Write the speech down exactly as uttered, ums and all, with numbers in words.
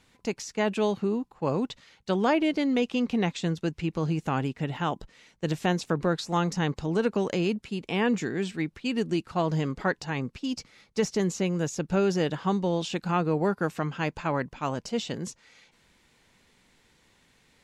schedule who, quote, delighted in making connections with people he thought he could help. The defense for Burke's longtime political aide, Pete Andrews, repeatedly called him part-time Pete, distancing the supposed humble Chicago worker from high-powered politicians.